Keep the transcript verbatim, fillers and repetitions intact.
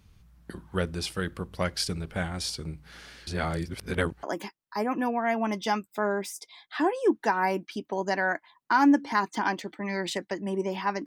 read this very perplexed in the past. And yeah, I, I, like, I don't know where I want to jump first. How do you guide people that are on the path to entrepreneurship, but maybe they haven't